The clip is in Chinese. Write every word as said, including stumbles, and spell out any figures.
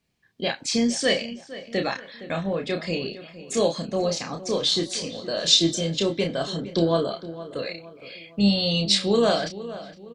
两千岁，对吧？然后我就可以做很多我想要做的事情，我的时间就变得很多了。对，你除了